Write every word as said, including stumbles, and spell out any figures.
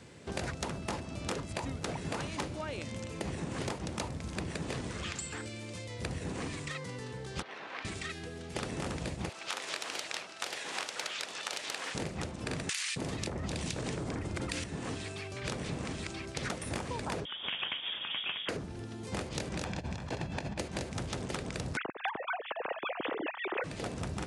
Let's do this. I ain't playing.